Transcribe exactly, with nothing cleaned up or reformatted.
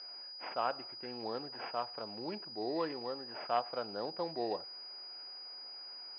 sabe que tem um ano de safra muito boa e um ano de safra não tão boa.